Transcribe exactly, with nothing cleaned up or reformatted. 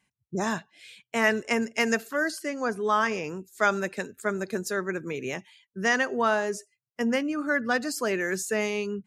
Yeah. And, and, and the first thing was lying from the, con- from the conservative media. Then it was, and then you heard legislators saying,